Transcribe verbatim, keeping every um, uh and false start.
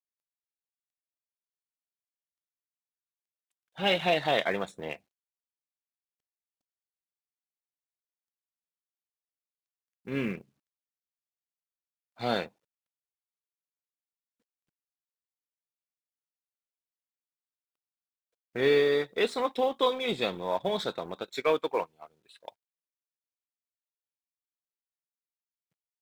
はいはいはい、ありますね。うん。はい。へえ、え、その トートー ミュージアムは本社とはまた違うところにあるんですか？